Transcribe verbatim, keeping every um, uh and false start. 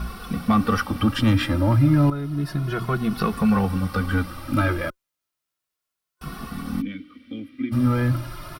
Mám trošku tučnejšie nohy, ale myslím, že chodím celkom rovno, takže neviem. Nejak to ovplyvňuje.